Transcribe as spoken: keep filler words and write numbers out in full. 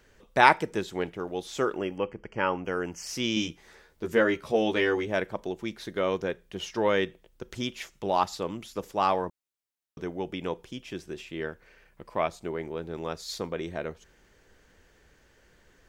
back at this winter, we'll certainly look at the calendar and see the very cold air we had a couple of weeks ago that destroyed the peach blossoms, the flower. There will be no peaches this year across New England unless somebody had a